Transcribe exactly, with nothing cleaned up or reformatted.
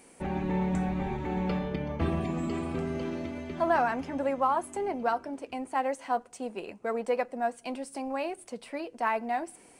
Hello, I'm Kimberly Wollaston and welcome to Insiders Health T V, where we dig up the most interesting ways to treat, diagnose,